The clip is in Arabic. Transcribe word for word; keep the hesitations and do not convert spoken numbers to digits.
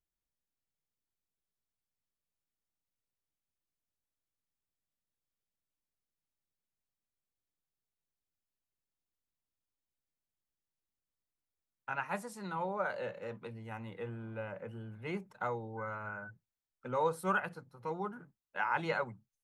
انا حاسس ان هو آه، آه، يعني ال- الريت او آه، اللي هو سرعة التطور عالية قوي.